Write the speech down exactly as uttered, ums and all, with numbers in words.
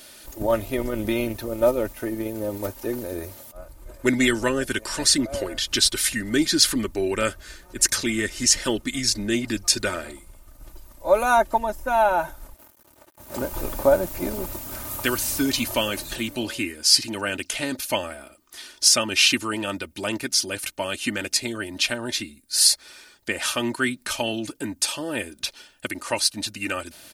one human being to another, treating them with dignity. When we arrive at a crossing point just a few metres from the border, it's clear his help is needed today. Hola, ¿cómo está? There's quite a few. There are thirty-five people here sitting around a campfire. Some are shivering under blankets left by humanitarian charities. They're hungry, cold and tired, having crossed into the United States.